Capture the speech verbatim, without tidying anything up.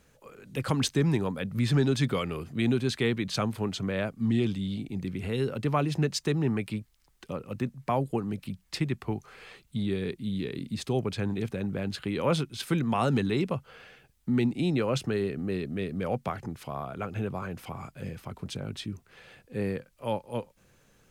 der kom en stemning om, at vi er simpelthen nødt til at gøre noget. Vi er nødt til at skabe et samfund, som er mere lige, end det vi havde. Og det var ligesom den stemning, man gik, og den baggrund, man gik til det på i, i, i Storbritannien efter anden verdenskrig. Også selvfølgelig meget med Labour, men egentlig også med, med, med, med opbakning fra langt hen ad vejen fra, øh, fra konservative. Øh, og, og